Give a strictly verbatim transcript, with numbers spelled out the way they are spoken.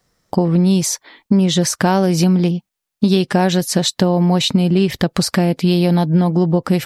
вниз, ниже скалы земли. Ей кажется, что мощный лифт опускает ее на дно глубокой